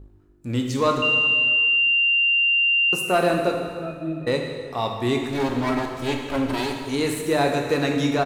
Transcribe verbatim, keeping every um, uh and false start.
ನಿಜವಾದ ಅಂತ ಆ ಬೇಕರಿ ಅವ್ರು ಮಾಡೋ ಕೇಕ್ ಕಂಡ್ರೆ ಏಸ್ಗೆ ಆಗತ್ತೆ ನಂಗೀಗ.